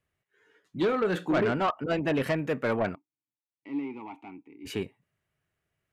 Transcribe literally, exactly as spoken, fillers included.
Yo no lo descubrí. Bueno, no, no inteligente, pero bueno. He leído bastante. Y... Sí.